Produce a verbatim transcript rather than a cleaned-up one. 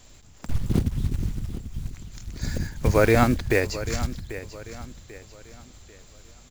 вариант пять